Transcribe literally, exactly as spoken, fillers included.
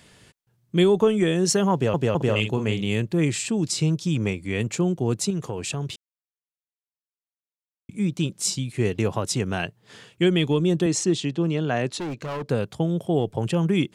美国官员三号表表，美国每年对数千亿美元中国进口商品预定七月六号届满。由于美国面对四十多年来最高的通货膨胀率，